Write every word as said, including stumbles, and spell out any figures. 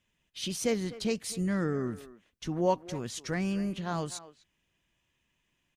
She says it takes nerve to walk to a strange house